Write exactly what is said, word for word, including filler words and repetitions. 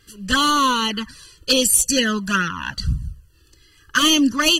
God is still God. I am grateful